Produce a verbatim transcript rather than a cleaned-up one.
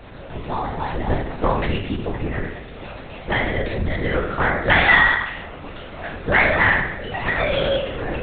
I don't find that so many people here. Like, there's a little car, like that. Like that.